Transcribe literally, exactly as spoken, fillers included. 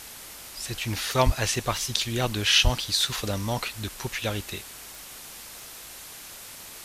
C'est une forme assez particulière de chant qui souffre d'un manque de popularité.